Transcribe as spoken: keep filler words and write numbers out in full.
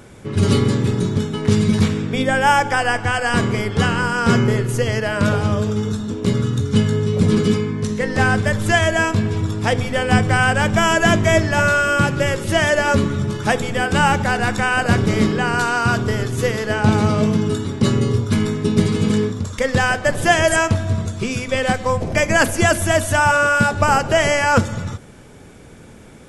Mira la cara cara que es la tercera, que es la tercera. Ay, mira la cara cara que es la tercera. Ay, mira la cara cara que es la tercera, que es la tercera. Y verá con qué gracia se zapatea.